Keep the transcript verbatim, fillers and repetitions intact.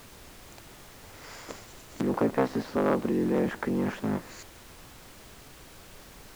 звукописные слова определяешь, конечно.